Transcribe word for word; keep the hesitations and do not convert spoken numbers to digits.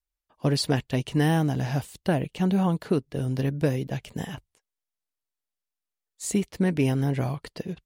Har du smärta i knän eller höfter kan du ha en kudde under det böjda knät. Sitt med benen rakt ut.